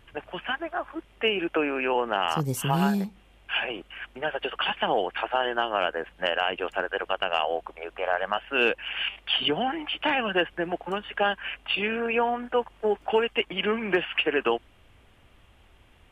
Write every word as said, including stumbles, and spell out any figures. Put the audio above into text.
小雨が降っているというような、そうですね、はいはい、皆さんちょっと傘を支えながらですね来場されている方が多く見受けられます。気温自体はですねもうこの時間じゅうよんどを超えているんですけれど、